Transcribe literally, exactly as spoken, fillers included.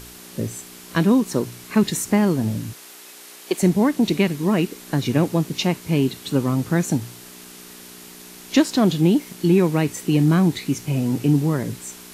this, and also how to spell the name. It's important to get it right, as you don't want the cheque paid to the wrong person. Just underneath, Leo writes the amount he's paying in words.